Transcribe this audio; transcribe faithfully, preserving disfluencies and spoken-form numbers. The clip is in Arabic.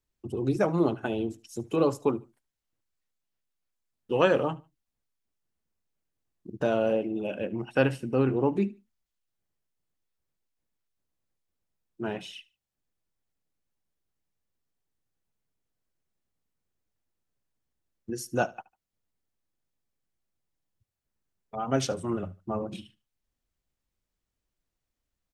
جديد عموما يعني في الطول او في كله. صغير اه. انت المحترف في الدوري الاوروبي. ماشي. بس لا، ما عملش اظن، لا ما عملش.